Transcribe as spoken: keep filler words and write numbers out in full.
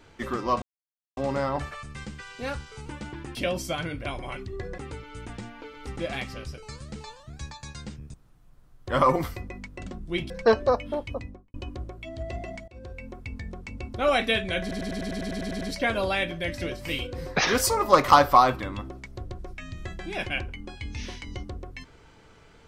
secret level now. Yep. Kill Simon Belmont. To access it. No. We. No, I didn't. I just, just kind of landed next to his feet. I just sort of like high-fived him. Yeah.